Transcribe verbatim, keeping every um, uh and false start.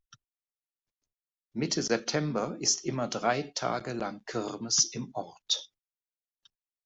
Mitte September ist immer drei Tage lang Kirmes im Ort.